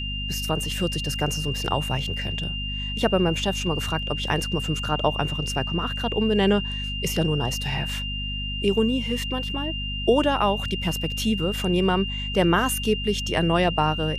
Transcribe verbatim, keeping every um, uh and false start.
bis zwanzig vierzig das Ganze so ein bisschen aufweichen könnte. Ich habe bei meinem Chef schon mal gefragt, ob ich eins Komma fünf Grad auch einfach in zwei Komma acht Grad umbenenne. Ist ja nur nice to have. Ironie hilft manchmal. Oder auch die Perspektive von jemandem, der maßgeblich die erneuerbare